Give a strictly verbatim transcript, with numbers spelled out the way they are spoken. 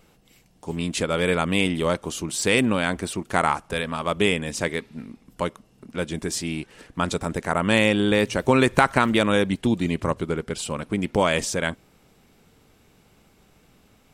cominci ad avere la meglio, ecco, sul senno e anche sul carattere, ma va bene, sai che poi la gente si mangia tante caramelle, cioè con l'età cambiano le abitudini proprio delle persone, quindi può essere anche